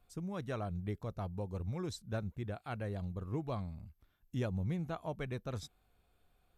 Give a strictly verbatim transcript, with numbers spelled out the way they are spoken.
Semua jalan di kota Bogor mulus dan tidak ada yang berlubang. Ia meminta O P D tersebut